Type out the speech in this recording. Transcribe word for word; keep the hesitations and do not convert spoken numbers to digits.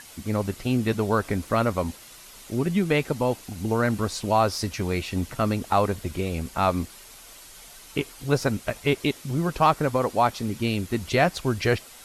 you know, the team did the work in front of him. What did you make about Laurent Brossoit's situation coming out of the game? Um, it, listen, it, it, we were talking about it watching the game. The Jets were just